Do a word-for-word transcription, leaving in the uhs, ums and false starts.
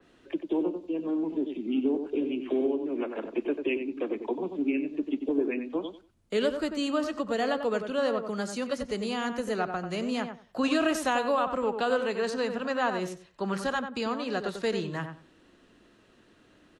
Todavía no hemos decidido el informe o la carpeta técnica de cómo se viene este tipo de eventos. El objetivo es recuperar la cobertura de vacunación que se tenía antes de la pandemia, cuyo rezago ha provocado el regreso de enfermedades como el sarampión y la tosferina.